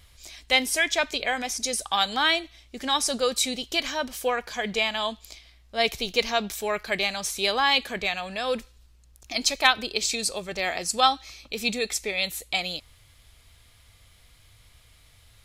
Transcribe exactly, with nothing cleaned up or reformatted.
Then search up the error messages online. You can also go to the GitHub for Cardano, like the GitHub for Cardano C L I, Cardano Node, and check out the issues over there as well if you do experience any